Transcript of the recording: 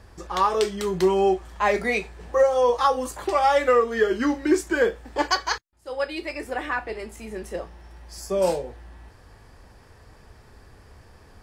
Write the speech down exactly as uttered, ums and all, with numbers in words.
Out of you, bro. I agree. Bro, I was crying earlier. You missed it. So what do you think is going to happen in season two? So...